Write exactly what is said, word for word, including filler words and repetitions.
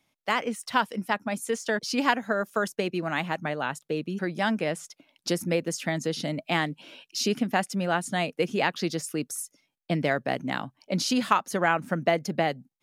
That is tough. In fact, my sister, she had her first baby when I had my last baby. Her youngest just made this transition. And she confessed to me last night that he actually just sleeps in their bed now. And she hops around from bed to bed